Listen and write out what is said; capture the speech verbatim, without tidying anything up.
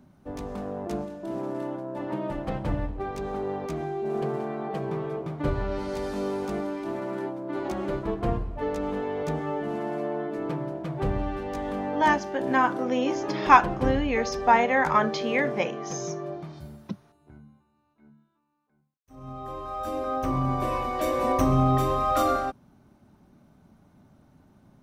Last but not least, hot glue your spider onto your vase.